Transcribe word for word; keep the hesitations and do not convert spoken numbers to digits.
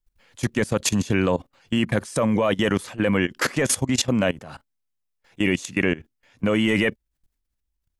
주께서 진실로 이 백성과 예루살렘을 크게 속이셨나이다. 이르시기를 너희에게